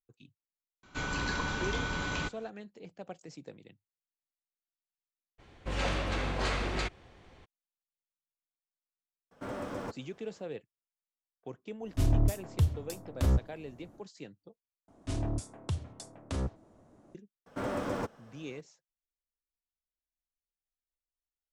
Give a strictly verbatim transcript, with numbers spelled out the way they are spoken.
aquí. Pero solamente esta partecita, miren. Si yo quiero saber por qué multiplicar el ciento veinte para sacarle el diez por ciento, diez